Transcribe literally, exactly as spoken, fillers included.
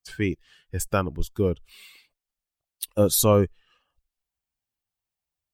feet. His stand-up was good. Uh, so